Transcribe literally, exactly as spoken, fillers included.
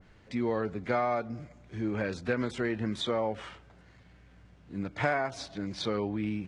You are the God who has demonstrated himself in the past, and so we